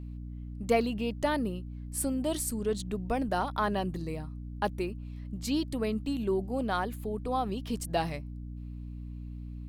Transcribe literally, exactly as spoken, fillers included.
ਡੈਲੀਗੇਟਾਂ ਨੇ ਸੁੰਦਰ ਸੂਰਜ ਡੁੱਬਣ ਦਾ ਆਨੰਦ ਲਿਆ ਅਤੇ ਜੀ ਟਵੰਟੀ ਲੋਗੋ ਨਾਲ ਫੋਟੋਆਂ ਵੀ ਖਿੱਚਦਾ ਹੈ।